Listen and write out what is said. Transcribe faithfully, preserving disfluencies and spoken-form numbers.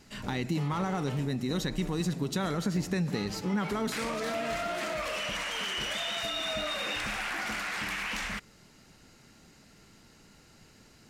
Aetín Málaga dos mil veintidós. Aquí podéis escuchar a los asistentes. Un aplauso.